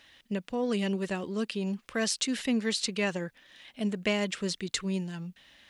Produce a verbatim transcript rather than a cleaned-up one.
Napoleon, without looking, pressed two fingers together, and the badge was between them.